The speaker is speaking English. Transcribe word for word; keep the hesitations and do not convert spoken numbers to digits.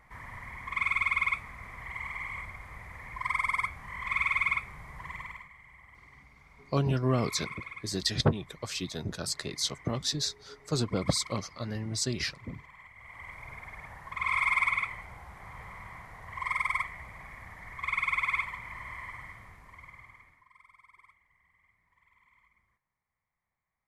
Onion routing is a technique of using cascades of proxies for the purpose of anonymization.